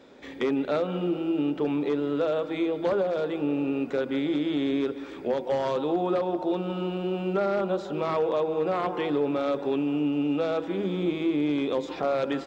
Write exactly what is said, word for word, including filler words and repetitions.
إن أنتم إلا في ضلال كبير وقالوا لو كنا نسمع أو نعقل ما كنا في أصحاب